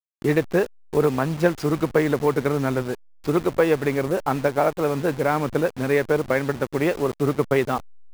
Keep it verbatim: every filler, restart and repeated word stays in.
எடுத்து ஒரு மஞ்சள் சுருக்கு பையில் போட்டுக்கிறது நல்லது. சுருக்கு பை அப்படிங்கிறது அந்த காலத்தில் வந்து கிராமத்தில் நிறைய பேர் பயன்படுத்தக்கூடிய ஒரு சுருக்கு பை தான்.